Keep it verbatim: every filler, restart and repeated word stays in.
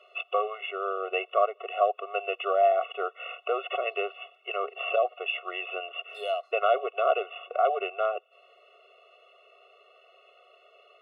exposure, or they thought it could help them in the draft, or those kind of, you know, selfish reasons, yeah. then I would not have, I would have not